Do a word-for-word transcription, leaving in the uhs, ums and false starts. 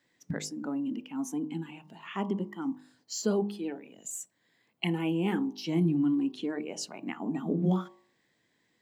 person going into counseling, and I have had to become so curious. And I am genuinely curious right now. Now, why?